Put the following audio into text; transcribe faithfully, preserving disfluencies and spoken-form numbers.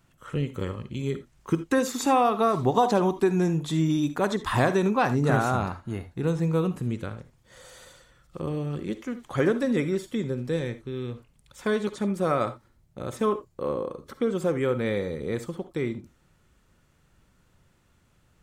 그러니까요. 이게 그때 수사가 뭐가 잘못됐는지까지 봐야 되는 거 아니냐. 예. 이런 생각은 듭니다. 어, 이게 좀 관련된 얘기일 수도 있는데 그 사회적 참사 어, 세월 어, 특별조사위원회에 소속돼 있는